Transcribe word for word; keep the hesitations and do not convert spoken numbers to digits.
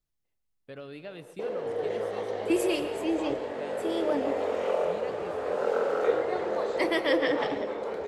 Pero dígame sí o no, ¿quién es ese? Sí, sí, sí, sí. Sí, bueno. Mira que